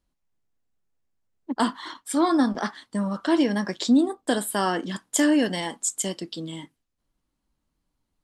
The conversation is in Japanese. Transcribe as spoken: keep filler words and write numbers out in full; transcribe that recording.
あ、そうなんだ。あ、でもわかるよ。なんか気になったらさ、やっちゃうよね。ちっちゃい時ね。